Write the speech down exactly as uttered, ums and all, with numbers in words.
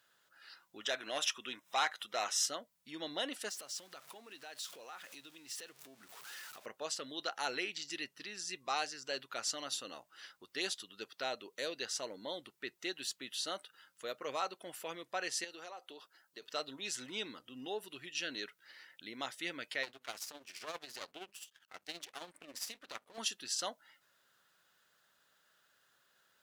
o diagnóstico do impacto da ação e uma manifestação da comunidade escolar e do Ministério Público. A proposta muda a Lei de Diretrizes e Bases da Educação Nacional. O texto do deputado Helder Salomão, do P T do Espírito Santo, foi aprovado conforme o parecer do relator, deputado Luiz Lima, do Novo do Rio de Janeiro. Lima afirma que a educação de jovens e adultos atende a um princípio da Constituição